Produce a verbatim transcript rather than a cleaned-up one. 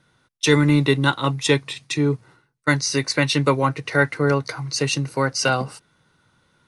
Germany did not object to France's expansion but wanted territorial compensation for itself.